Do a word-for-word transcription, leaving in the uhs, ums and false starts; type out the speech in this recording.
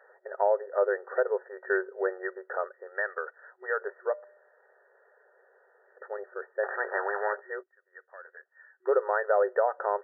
and all the other incredible features when you become a member. We are disrupting the twenty-first century, and we want you to be a part of it. Go to Mindvalley dot com